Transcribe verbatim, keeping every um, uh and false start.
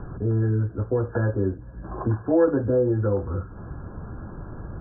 is, the fourth fact is, before the day is over.